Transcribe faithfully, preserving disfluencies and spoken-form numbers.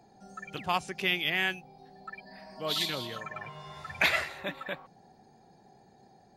the Pasta King, and, well, you know the other guy.